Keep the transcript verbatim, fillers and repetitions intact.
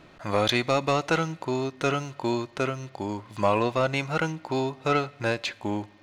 Vaří baba trnku, trnku, trnku, v malovaným hrnku, hrnečku.